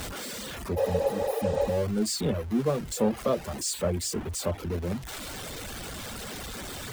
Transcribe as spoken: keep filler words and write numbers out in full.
different corners. You know, we won't talk about that space at the top of the rim.